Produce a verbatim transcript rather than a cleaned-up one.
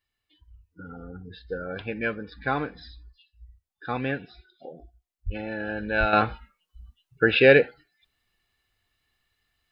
Uh, just uh, hit me up in some comments, comments, and uh, appreciate it.